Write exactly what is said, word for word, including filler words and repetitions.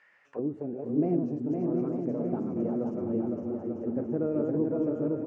producen menos estos problemas, pero también los hay. El tercero de los grupos